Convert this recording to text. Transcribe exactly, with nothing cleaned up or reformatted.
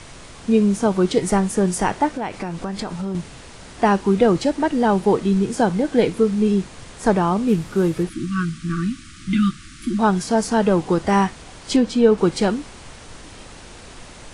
Nhưng so với chuyện Giang Sơn xã tắc lại càng quan trọng hơn. Ta cúi đầu chớp mắt lau vội đi những giọt nước lệ vương mi, sau đó mỉm cười với phụ hoàng nói, được. Phụ hoàng xoa xoa đầu của ta, chiêu chiêu của trẫm.